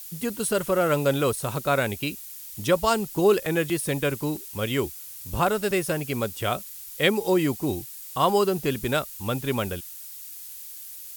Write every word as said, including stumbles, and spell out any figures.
విద్యుత్తు సరఫరా రంగంలో సహకారానికి జపాన్ కోల్ ఎనర్జీ సెంటర్కు మరియు భారతదేశానికి మధ్య ఎంఒయుకు ఆమోదం తెలిపిన మంత్రిమండలి